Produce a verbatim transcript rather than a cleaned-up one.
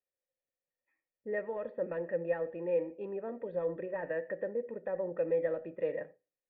Llavors em van canviar al tinent i m'hi van posar un brigada que també portava un camell a la pitrera.